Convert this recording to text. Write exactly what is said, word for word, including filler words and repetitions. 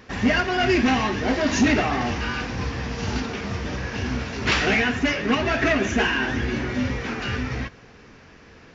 Siamo alla vita, la Moschino. Ragazzi, nuova corsa.